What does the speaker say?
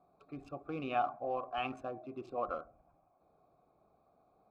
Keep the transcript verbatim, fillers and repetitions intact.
schizophrenia or anxiety disorder.